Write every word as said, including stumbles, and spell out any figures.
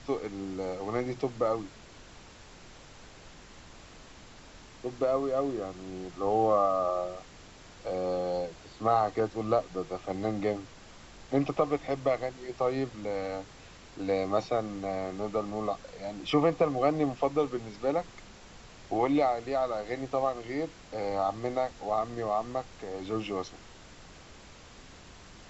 الاغنيه دي توب قوي، توب قوي قوي يعني اللي هو آه تسمعها كده تقول لا ده ده فنان جامد. انت طب بتحب اغاني ايه طيب ل... لمثلا آه، نقدر نقول يعني شوف انت المغني المفضل بالنسبه لك وقول لي عليه على اغاني طبعا غير آه عمنا وعمي وعمك آه جورج وسوف.